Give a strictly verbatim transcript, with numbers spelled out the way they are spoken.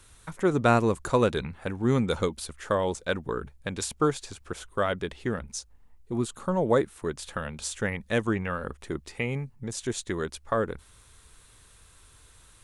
After the Battle of Culloden had ruined the hopes of Charles Edward and dispersed his proscribed adherents, it was Colonel Whitefoot's turn to strain every nerve to obtain Mister Stuart's pardon.